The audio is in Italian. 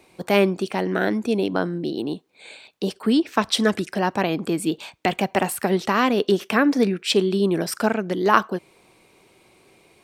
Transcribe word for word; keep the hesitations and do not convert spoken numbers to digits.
potenti calmanti nei bambini. E qui faccio una piccola parentesi, perché per ascoltare il canto degli uccellini o lo scorrere dell'acqua